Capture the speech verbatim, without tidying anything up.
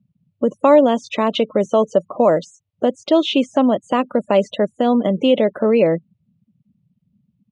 With far less tragic results, of course, but still she somewhat sacrificed her film and theater career.